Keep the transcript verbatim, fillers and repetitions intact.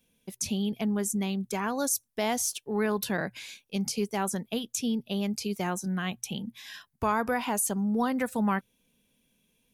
fifteen and was named Dallas Best Realtor in two thousand eighteen and two thousand nineteen. Barbara has some wonderful marketing